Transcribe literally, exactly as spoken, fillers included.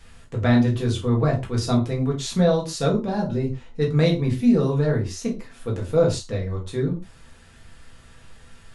The bandages were wet with something which smelled so badly it made me feel very sick for the first day or two.